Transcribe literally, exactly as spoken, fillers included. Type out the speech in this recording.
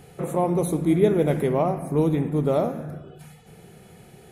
From the superior vena cava flows into the